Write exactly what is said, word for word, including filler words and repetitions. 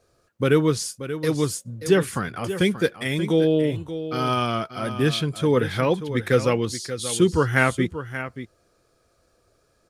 But it was, but it was, it was different. It was I, think I think the angle, the angle uh, addition to uh, it helped to it because helped I was because super I was happy. Super happy.